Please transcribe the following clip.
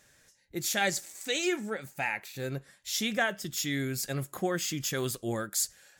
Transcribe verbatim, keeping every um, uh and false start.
It's Shai's favorite faction. She got to choose, and of course she chose orcs.